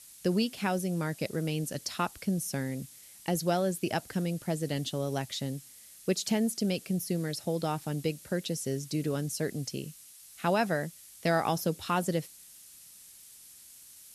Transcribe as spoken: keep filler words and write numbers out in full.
The weak housing market remains a top concern, as well as the upcoming presidential election, which tends to make consumers hold off on big purchases due to uncertainty. However, there are also positive